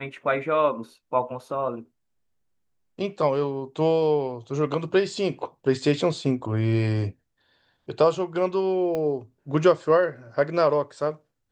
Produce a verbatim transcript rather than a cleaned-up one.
quais jogos? Qual console? Então, eu tô, tô jogando Play cinco, PlayStation cinco, e eu tava jogando God of War Ragnarok, sabe?